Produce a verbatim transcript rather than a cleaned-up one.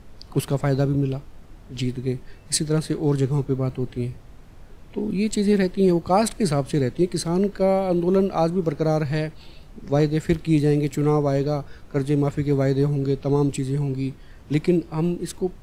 उसका फ़ायदा भी मिला, जीत गए। इसी तरह से और जगहों पे बात होती है। तो ये चीज़ें रहती हैं, वो कास्ट के हिसाब से रहती हैं। किसान का आंदोलन आज भी बरकरार है, वायदे फिर किए जाएंगे, चुनाव आएगा, कर्जे माफ़ी के वायदे होंगे, तमाम चीज़ें होंगी, लेकिन हम इसको